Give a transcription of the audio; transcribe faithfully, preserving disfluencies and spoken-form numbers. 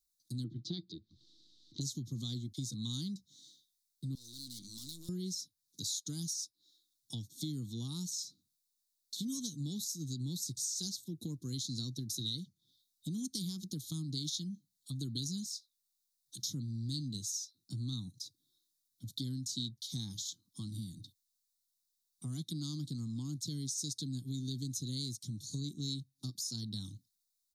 and they're protected. This will provide you peace of mind, and it will eliminate money worries, the stress, all fear of loss. Do you know that most of the most successful corporations out there today, you know what they have at their foundation of their business? A tremendous amount of guaranteed cash on hand. Our economic and our monetary system that we live in today is completely upside down.